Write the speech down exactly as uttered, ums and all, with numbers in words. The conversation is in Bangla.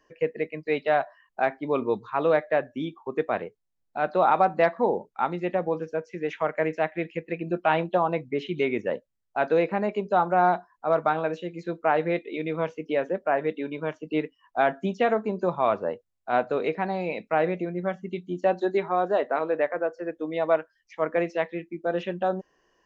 ক্ষেত্রে কিন্তু এটা কি বলবো ভালো একটা দিক হতে পারে। তো আবার দেখো আমি যেটা বলতে চাচ্ছি যে সরকারি চাকরির ক্ষেত্রে কিন্তু টাইমটা অনেক বেশি লেগে যায়। তো এখানে কিন্তু আমরা আবার বাংলাদেশে কিছু প্রাইভেট ইউনিভার্সিটি আছে, প্রাইভেট ইউনিভার্সিটির টিচারও কিন্তু হওয়া যায়। তো এখানে প্রাইভেট ইউনিভার্সিটির টিচার যদি হওয়া যায় তাহলে দেখা যাচ্ছে যে তুমি আবার সরকারি চাকরির প্রিপারেশনটাও